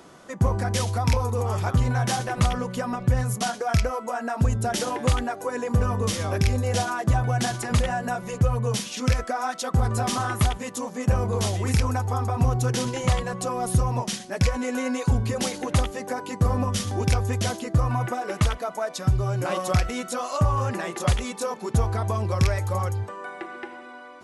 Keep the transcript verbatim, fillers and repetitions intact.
Ipoka geuka mbogo, hakina dada mnaolukia mapenzi bado adogo, anamuita dogo na kweli mdogo, lakini la ajabu anatembea na vigogo. Shule kaacha kwa tamaa za vitu vidogo, wizi unapamba moto, dunia inatoa somo. Na jeni lini ukimwi utafika kikomo, utafika kikomo pale utakapoacha ngono. Naitwa Dito, oh, naitwa Dito kutoka Bongo Record.